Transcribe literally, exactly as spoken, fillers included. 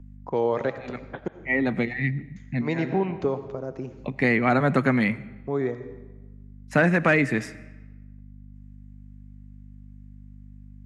Correcto. Ok, la pegué. Mini Genial. punto para ti. Ok, ahora me toca a mí. Muy bien. ¿Sabes de países?